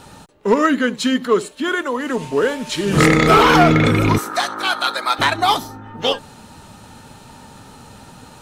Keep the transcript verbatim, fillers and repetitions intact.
Oigan, chicos, ¿quieren oír un buen chiste? ¿Usted trata de matarnos?